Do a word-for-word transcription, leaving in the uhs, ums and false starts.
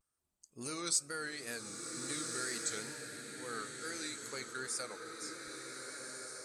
Lewisberry and New Berryton were early Quaker settlements.